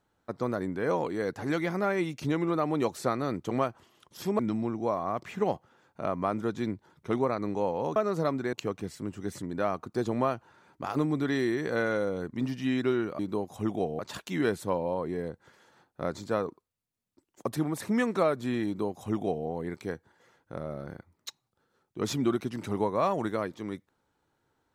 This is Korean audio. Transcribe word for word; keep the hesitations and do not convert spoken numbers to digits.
어떤 날인데요. 예, 달력이 하나의 이 기념일로 남은 역사는 정말 수많은 눈물과 피로 아, 만들어진 결과라는 거 많은 사람들이 기억했으면 좋겠습니다. 그때 정말 많은 분들이 에, 민주주의를 또 걸고 찾기 위해서 예, 아, 진짜 어떻게 보면 생명까지도 걸고 이렇게 아, 열심히 노력해준 결과가 우리가 좀